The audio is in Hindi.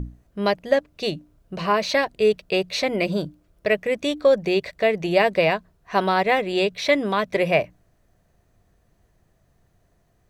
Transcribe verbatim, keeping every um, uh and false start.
मतलब कि, भाषा एक एक्शन नहीं, प्रकृति को देखकर दिया गया, हमारा रिएक्शन मात्र है।